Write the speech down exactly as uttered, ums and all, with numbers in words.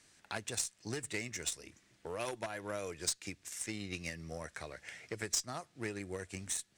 I just live dangerously, row by row, just keep feeding in more color. If it's not really working,